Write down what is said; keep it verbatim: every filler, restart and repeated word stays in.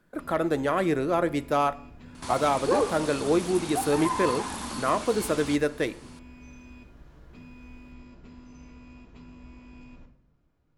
கடந்த ஞாயிறு அறிவித்தார். அதாவது தங்கள் ஓய்வூதிய சேமிப்பில் நாற்பது சதவீதத்தை